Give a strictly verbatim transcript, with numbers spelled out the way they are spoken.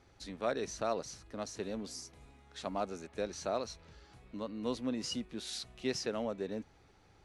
Em várias salas, que nós teremos chamadas de telesalas, no, nos municípios que serão aderentes